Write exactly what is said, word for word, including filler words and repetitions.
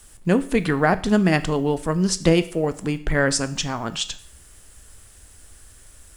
No figure wrapped in a mantle will from this day forth leave Paris unchallenged.